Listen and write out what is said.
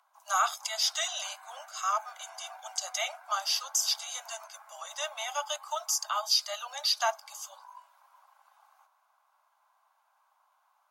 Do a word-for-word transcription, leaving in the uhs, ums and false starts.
Nach der Stilllegung haben in dem unter Denkmalschutz stehenden Gebäude mehrere Kunstausstellungen stattgefunden.